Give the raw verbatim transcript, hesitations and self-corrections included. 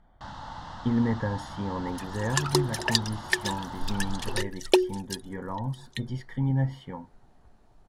Il met ainsi en exergue la condition des immigrés victimes de violences et discriminations.